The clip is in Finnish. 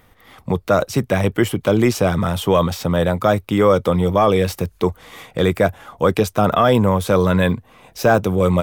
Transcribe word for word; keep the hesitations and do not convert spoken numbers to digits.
mutta sitä ei pystytä lisäämään Suomessa. Meidän kaikki joet on jo valjastettu, eli oikeastaan ainoa sellainen säätövoima,